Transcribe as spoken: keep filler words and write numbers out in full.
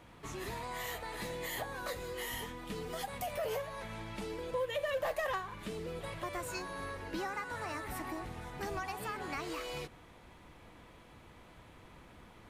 待ってくれ、お願いだから。私ビオラとの約束守れそうにないや。